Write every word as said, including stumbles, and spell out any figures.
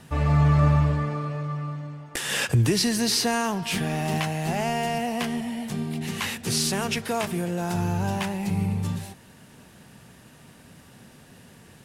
This is the soundtrack, the soundtrack of your life.